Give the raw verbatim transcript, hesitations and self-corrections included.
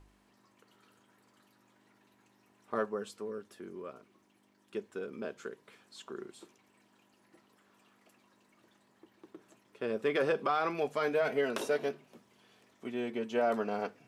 hardware store to uh, get the metric screws. Okay, I think I hit bottom. We'll find out here in a second if we did a good job or not.